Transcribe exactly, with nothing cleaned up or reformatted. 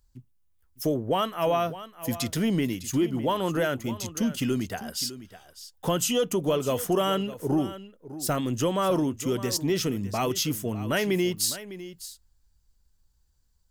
for one hour fifty-three minutes wey be one hundred twenty-two kilometers. Continue to Gwalgafuran Road, Sam Njoma Road to your destination in Bauchi for nine minutes.